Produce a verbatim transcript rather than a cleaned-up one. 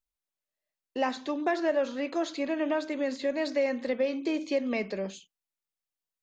Las tumbas de los ricos tienen unas dimensiones de entre veinte y cien metros.